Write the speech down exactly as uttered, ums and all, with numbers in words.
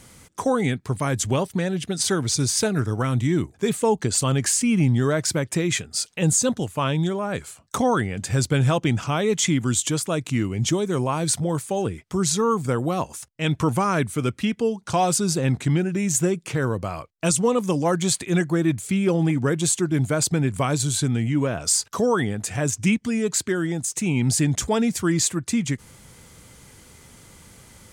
Corient provides wealth management services centered around you. They focus on exceeding your expectations and simplifying your life. Corient has been helping high achievers just like you enjoy their lives more fully, preserve their wealth, and provide for the people, causes, and communities they care about. As one of the largest integrated fee-only registered investment advisors in the U S, Corient has deeply experienced teams in twenty-three strategic